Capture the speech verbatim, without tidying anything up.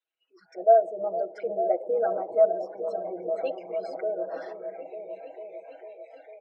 Jusque-là, c'est notre doctrine de l'acné en matière de splitting géométrique, puisque